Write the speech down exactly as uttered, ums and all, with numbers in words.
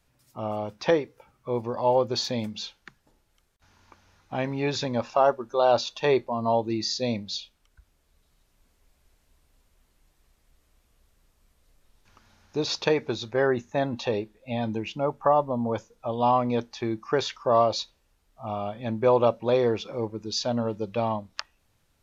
uh, tape over all of the seams. I'm using a fiberglass tape on all these seams. This tape is very thin tape, and there's no problem with allowing it to crisscross uh, and build up layers over the center of the dome.